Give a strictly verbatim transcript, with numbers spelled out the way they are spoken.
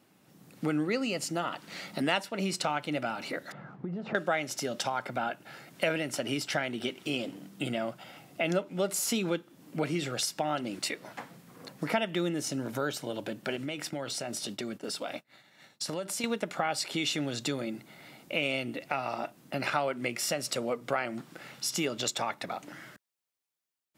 when really it's not. And that's what he's talking about here. We just heard Brian Steele talk about evidence that he's trying to get in, you know, and let's see what, what he's responding to. We're kind of doing this in reverse a little bit, but it makes more sense to do it this way. So let's see what the prosecution was doing and uh, and how it makes sense to what Brian Steele just talked about.